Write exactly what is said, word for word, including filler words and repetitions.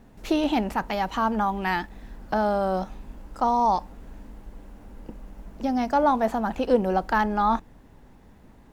พี่เห็นศักยภาพน้องนะเออก็ยังไงก็ลองไปสมัครที่อื่นดูแล้วกันเนาะ